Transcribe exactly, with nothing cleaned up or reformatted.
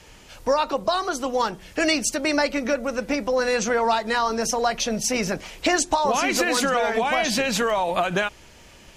Barack Obama's the one who needs to be making good with the people in Israel right now in this election season. His policies are the ones that are in question. Why is Israel uh, now?